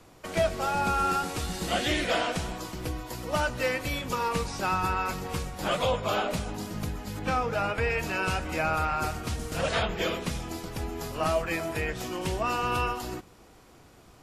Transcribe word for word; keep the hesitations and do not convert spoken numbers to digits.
Què fa? La lliga. La tenim al sac. La copa. Caurà ben aviat. La Champions. L'haurem de suar.